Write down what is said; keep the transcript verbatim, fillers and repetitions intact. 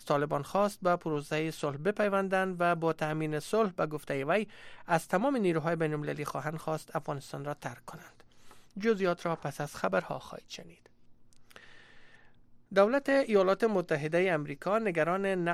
طالبان خواست به پروسه صلح بپیوندند و با تامین صلح به گفته وی از تمام نیروهای بین‌المللی خواهند خواست افغانستان را ترک کنند. جزئیات را پس از خبرها خواهید شنید. دولت ایالات متحده آمریکا نگران